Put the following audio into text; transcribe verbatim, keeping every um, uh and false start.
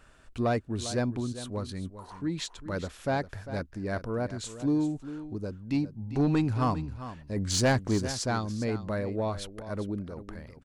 Like resemblance was increased by the fact that the apparatus flew with a deep booming hum, exactly the sound made by a wasp at a window pane.